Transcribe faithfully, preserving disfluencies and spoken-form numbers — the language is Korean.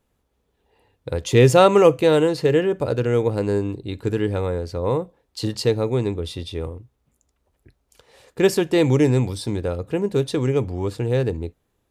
죄사함을 얻게 하는 세례를 받으려고 하는 이 그들을 향하여서 질책하고 있는 것이지요. 그랬을 때 무리는 묻습니다. 그러면 도대체 우리가 무엇을 해야 됩니까?